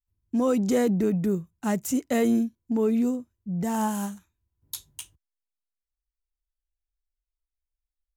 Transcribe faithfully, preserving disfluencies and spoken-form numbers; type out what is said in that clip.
Mo jẹ dòdò àti ẹyin, mo yó dáa.